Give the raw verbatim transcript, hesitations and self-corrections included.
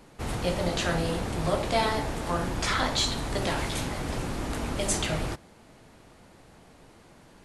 If an attorney looked at or touched the document, it's attorney